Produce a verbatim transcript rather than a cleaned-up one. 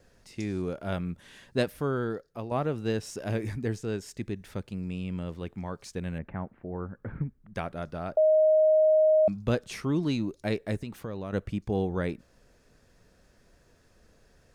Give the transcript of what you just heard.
too, um, that for a lot of this, uh, there's a stupid fucking meme of like Mark's didn't account for dot dot dot. But truly, I, I think for a lot of people, right,